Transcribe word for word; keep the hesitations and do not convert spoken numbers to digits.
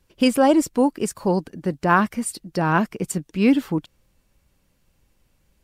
His latest book is called The Darkest Dark. It's a beautiful